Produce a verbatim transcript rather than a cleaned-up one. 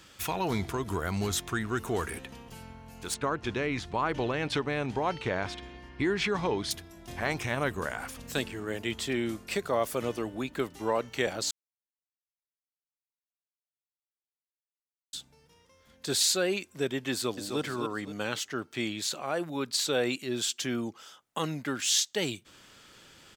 The following program was pre-recorded. To start today's Bible Answer Man broadcast, here's your host, Hank Hanegraaff. Thank you, Randy. To kick off another week of broadcasts, to say that it is a is literary a lit- masterpiece, I would say, is to understate